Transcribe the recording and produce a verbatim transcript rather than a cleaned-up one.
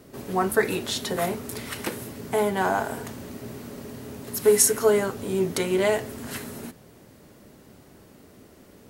one for each today. And uh, it's basically you date it